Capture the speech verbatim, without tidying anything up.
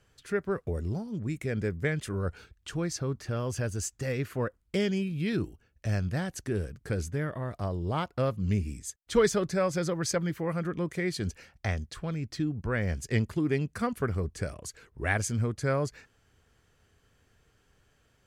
Tripper or long weekend adventurer, Choice Hotels has a stay for any you. And that's good, because there are a lot of me's. Choice Hotels has over seventy-four hundred locations and twenty-two brands, including Comfort Hotels, Radisson Hotels,